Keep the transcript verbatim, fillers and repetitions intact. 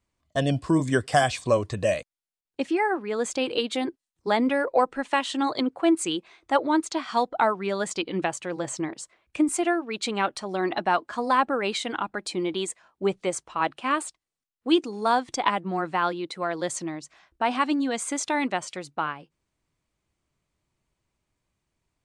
and improve your cash flow today. If you're a real estate agent, lender, or professional in Quincy that wants to help our real estate investor listeners, consider reaching out to learn about collaboration opportunities with this podcast. We'd love to add more value to our listeners by having you assist our investors buy,